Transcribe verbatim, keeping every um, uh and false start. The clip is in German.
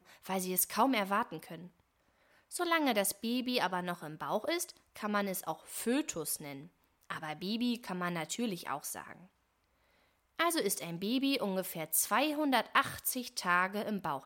weil sie es kaum erwarten können. Solange das Baby aber noch im Bauch ist, kann man es auch Fötus nennen. Aber Baby kann man natürlich auch sagen. Also ist ein Baby ungefähr zweihundertachtzig Tage im Bauch